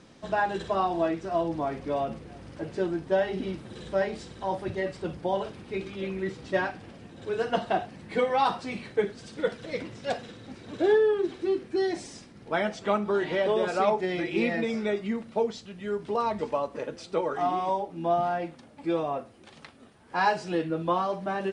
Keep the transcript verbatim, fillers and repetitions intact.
Mannered barweight, oh my god. Until the day he faced off against a bollock-kicking English chap with a karate cruiser. Who did this? Lance Gunberg had that out did, the yes. evening that you posted your blog about that story. Oh my god. Aslan, the mild-mannered